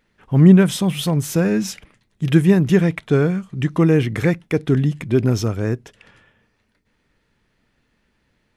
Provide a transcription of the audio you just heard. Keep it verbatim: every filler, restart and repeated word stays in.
En mille neuf cent soixante-seize, il devient directeur du collège grec catholique de Nazareth.